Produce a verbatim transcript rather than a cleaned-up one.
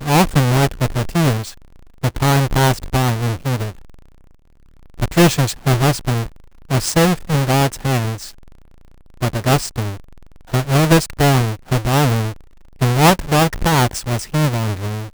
often wet with her tears, the time passed by unheeded. Patricius, her husband, was safe in God's hands, but Augustine, her eldest born, her darling, in what dark paths was he wandering?